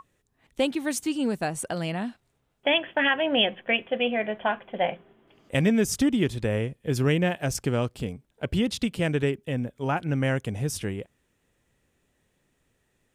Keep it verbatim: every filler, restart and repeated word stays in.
Thank you for speaking with us, Elena. Thanks for having me. It's great to be here to talk today. And in the studio today is Reina Esquivel King, a P H D candidate in Latin American history.